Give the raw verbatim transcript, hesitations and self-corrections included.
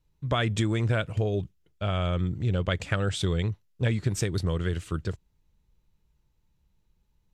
by doing that whole, um, you know, by countersuing. Now you can say it was motivated for different